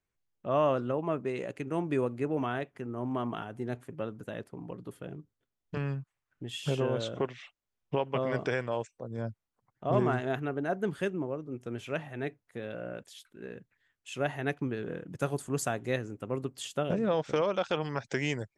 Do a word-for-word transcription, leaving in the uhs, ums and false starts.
اه، اللي هما بي... اكنهم بيوجبوا معاك ان هما مقعدينك في البلد بتاعتهم برضو، فاهم؟ امم. مش اللي هو اشكر ربك ان انت اه هنا اصلا يعني. اه ليه؟ ما احنا بنقدم خدمة برضو، انت مش رايح هناك آه، تشت... مش رايح هناك م- بتاخد فلوس على الجاهز، انت برضو بتشتغل. ايوه، في الاول والاخر هم محتاجينك.